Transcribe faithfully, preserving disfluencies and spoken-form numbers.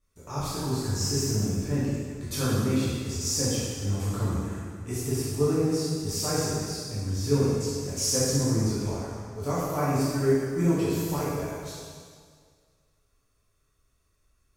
The obstacle is consistently impending, determination is essential in overcoming them. It's this willingness, decisiveness, and resilience that sets Marines apart. With our fighting spirit, we don't just fight battles.